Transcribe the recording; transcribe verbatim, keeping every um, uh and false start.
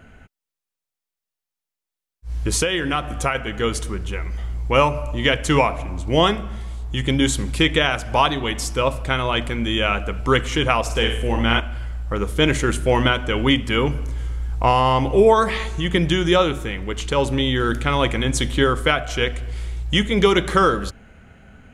You say you're not the type that goes to a gym. Well, you got two options. One, you can do some kick-ass bodyweight stuff, kind of like in the, uh, the brick shithouse day format or the finishers format that we do. Um, or you can do the other thing, which tells me you're kind of like an insecure fat chick. You can go to curves.